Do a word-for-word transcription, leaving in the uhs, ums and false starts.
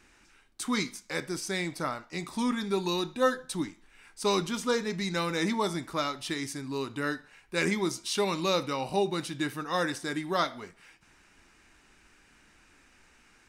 tweets at the same time, including the Lil Durk tweet. So just letting it be known that he wasn't clout chasing Lil Durk, that he was showing love to a whole bunch of different artists that he rocked with.